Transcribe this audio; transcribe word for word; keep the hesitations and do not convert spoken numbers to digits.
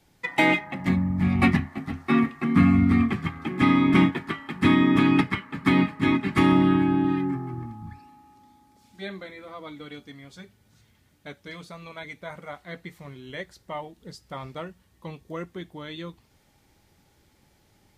Bienvenidos a Valdoriotti Music. Estoy usando una guitarra Epiphone Les Paul estándar con cuerpo y cuello